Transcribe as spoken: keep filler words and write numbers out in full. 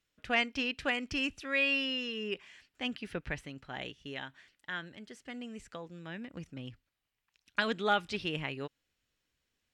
twenty twenty-three. Thank you for pressing play here um, and just spending this golden moment with me. I would love to hear how you're